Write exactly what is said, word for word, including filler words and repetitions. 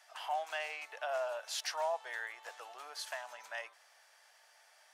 homemade uh, strawberry that the Lewis family make